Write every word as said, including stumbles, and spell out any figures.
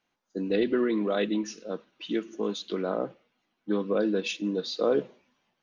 The neighbouring ridings are Pierrefonds-Dollard, Dorval-Lachine-LaSalle.